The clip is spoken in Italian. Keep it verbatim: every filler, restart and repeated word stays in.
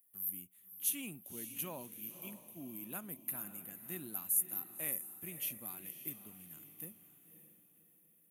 cinque giochi in cui la meccanica dell'asta è principale e dominante.